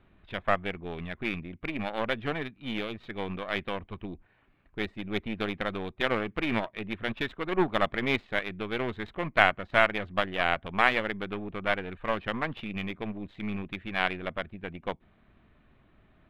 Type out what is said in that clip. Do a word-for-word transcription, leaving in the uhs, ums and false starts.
ci fa vergogna. Quindi il primo ho ragione io, il secondo hai torto tu. Questi due titoli tradotti. Allora, il primo è di Francesco De Luca, la premessa è doverosa e scontata, Sarri ha sbagliato, mai avrebbe dovuto dare del frocio a Mancini nei convulsi minuti finali della partita di Coppa